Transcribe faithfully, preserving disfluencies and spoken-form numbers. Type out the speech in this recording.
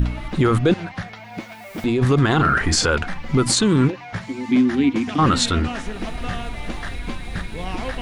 You have been lady of the manor, he said, but soon you will be Lady Coniston.